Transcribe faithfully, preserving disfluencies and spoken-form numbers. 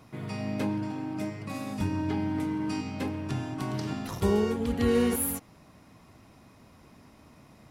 Trop de